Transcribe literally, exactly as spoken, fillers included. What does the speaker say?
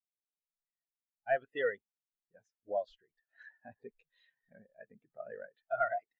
I have a theory. Yes. Wall Street. I think I think you're probably right. All right.